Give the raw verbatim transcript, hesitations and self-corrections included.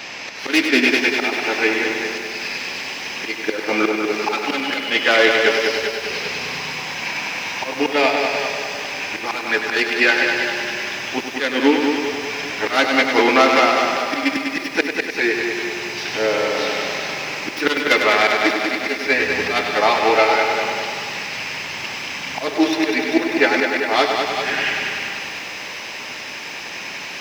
बड़ी तेजी से काम कर रही है। एक हम लोग आकलन करने का एक फॉर्मूला विभाग ने तय किया है, उसके अनुरूप राज्य में कोरोना का इस तरीके से विचरण कर रहा है, इस तरीके से उतार चढ़ाव हो रहा है, और उसकी रिपोर्ट के आने के बाद